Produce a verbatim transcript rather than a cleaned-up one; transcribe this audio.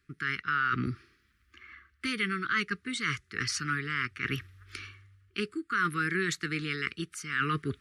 tai aamu. Teidän on aika pysähtyä, sanoi lääkäri. Ei kukaan voi ryöstöviljellä itseään loputtomiin.